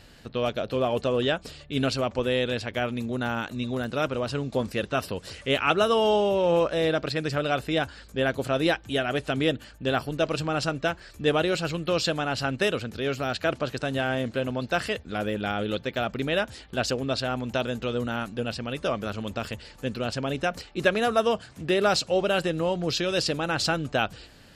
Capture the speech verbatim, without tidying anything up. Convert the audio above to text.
Todo, todo agotado ya y no se va a poder sacar ninguna ninguna entrada, pero va a ser un conciertazo. Eh, ha hablado eh, la presidenta Isabel García de la cofradía y a la vez también de la Junta Pro Semana Santa de varios asuntos semanas-santeros, entre ellos las carpas que están ya en pleno montaje, la de la biblioteca la primera, la segunda se va a montar dentro de una, de una semanita, va a empezar su montaje dentro de una semanita, y también ha hablado de las obras del nuevo Museo de Semana Santa.